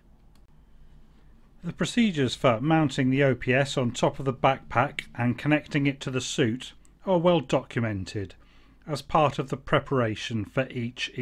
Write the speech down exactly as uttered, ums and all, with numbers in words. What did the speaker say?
The procedures for mounting the O P S on top of the backpack and connecting it to the suit are well documented as part of the preparation for each